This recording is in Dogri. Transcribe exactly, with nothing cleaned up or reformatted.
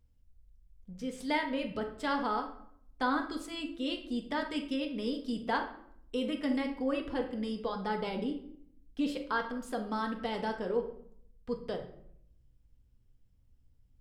जिसलै में बच्चा हा तां तुसें केह् कीता ते केह् नेईं कीता एह्दे कन्नै कोई फर्क नेईं पौंदा, डैडी। किश आत्म सम्मान पैदा करो। पुत्तर